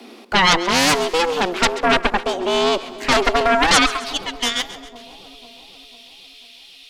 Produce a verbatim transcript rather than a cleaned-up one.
ก่อนหน้านี้ก็เห็นทำตัวปกติดีใครจะไปรู้ว่าฉันคิดแบบนั้น